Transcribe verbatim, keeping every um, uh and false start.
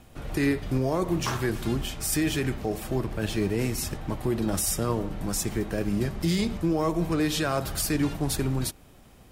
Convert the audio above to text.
ter um órgão de juventude, seja ele qual for, uma gerência, uma coordenação, uma secretaria, e um órgão colegiado, que seria o Conselho Municipal.